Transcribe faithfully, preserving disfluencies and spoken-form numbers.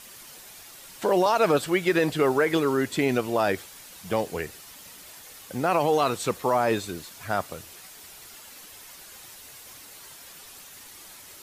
For a lot of us, we get into a regular routine of life, don't we? And not a whole lot of surprises happen.